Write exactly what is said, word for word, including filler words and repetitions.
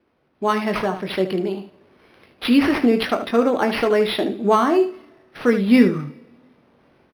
Why hast thou forsaken me? Jesus knew total isolation. Why? For you.